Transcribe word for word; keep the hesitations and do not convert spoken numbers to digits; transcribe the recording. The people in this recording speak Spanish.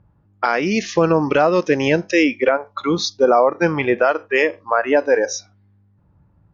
Ahí fue nombrado teniente y Gran Cruz de la Orden Militar de María Teresa.